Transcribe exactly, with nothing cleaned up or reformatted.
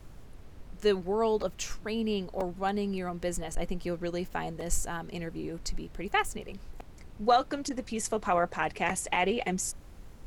the world of training or running your own business, I think you'll really find this um, interview to be pretty fascinating. Welcome to the Peaceful Power Podcast, Addie. I'm